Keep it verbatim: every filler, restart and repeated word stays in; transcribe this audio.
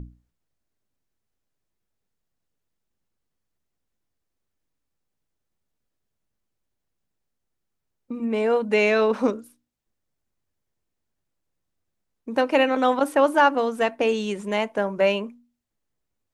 Meu Deus. Então, querendo ou não, você usava os E P Is, né, também.